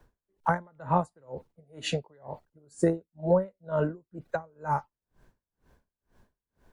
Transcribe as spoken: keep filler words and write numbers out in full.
I'm at the hospital in Haitian Creole. You say, moi nan l'hôpital là.